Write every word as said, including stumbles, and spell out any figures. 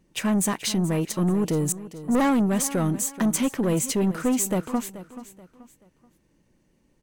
transaction rate on orders, allowing restaurants and takeaways to increase their profit.